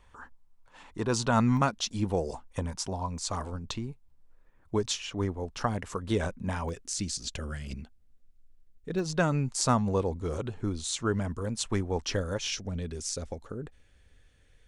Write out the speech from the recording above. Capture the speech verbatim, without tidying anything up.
It has done much evil in its long sovereignty, which we will try to forget now it ceases to reign. It has done some little good, whose remembrance we will cherish when it is sepulchred.